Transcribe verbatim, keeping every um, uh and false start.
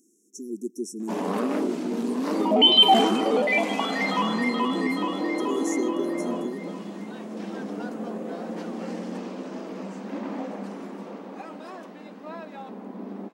Try to get this in here.